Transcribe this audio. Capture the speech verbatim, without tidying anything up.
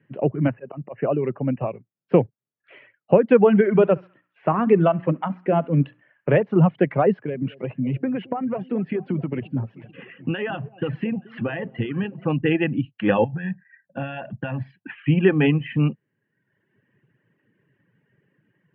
auch immer sehr dankbar für alle eure Kommentare. So, heute wollen wir über das Sagenland von Asgard und rätselhafte Kreisgräben sprechen. Ich bin gespannt, was du uns hierzu zu berichten hast. Naja, das sind zwei Themen, von denen ich glaube, dass viele Menschen